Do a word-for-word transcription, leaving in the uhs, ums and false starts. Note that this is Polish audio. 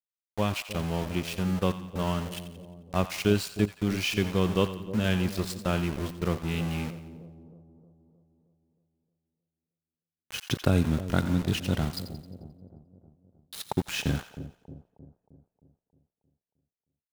płaszcza mogli się dotknąć, a wszyscy, którzy się go dotknęli, zostali uzdrowieni. Przeczytajmy fragment jeszcze raz. Skup się.